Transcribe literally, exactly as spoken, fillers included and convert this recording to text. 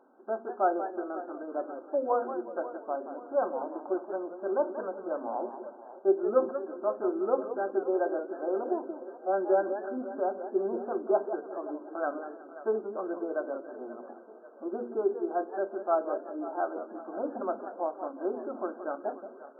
specified experimental data before we specified an S Q M model, because when we select an S Q M model, it looks, the software looks at the data that's available and then presets initial guesses on these parameters based on the data that's available. In this case, we had specified that we have information about the Poisson ratio, for example,